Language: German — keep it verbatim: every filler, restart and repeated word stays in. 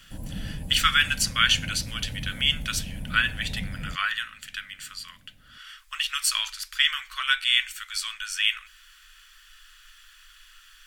Ich verwende zum Beispiel das Multivitamin, das mich mit allen wichtigen Mineralien und Vitaminen versorgt. Und ich nutze auch das Premium-Kollagen für gesunde Sehnen und